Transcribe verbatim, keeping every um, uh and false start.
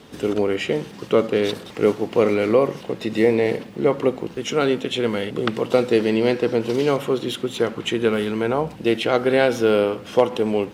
Târgu Mureșeni, cu toate preocupările lor cotidiene, le-au plăcut. Deci una dintre cele mai importante evenimente pentru mine a fost discuția cu cei de la Ilmenau. Deci agrează foarte mult